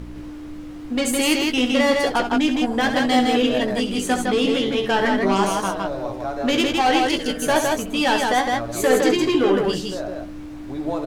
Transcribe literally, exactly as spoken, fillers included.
मैं सेहत केंद्र अपने खूना कन्नै मेल खंडी किस्म नहीं मिलने कारण उदास था। मेरी फौरी चिकित्सा स्थिति आस्तै सर्जरी दी लोड़ ही।